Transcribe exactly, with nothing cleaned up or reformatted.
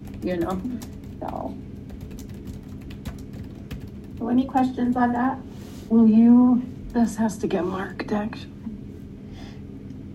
you know, so. So any questions on that? Will you, this has to get marked actually.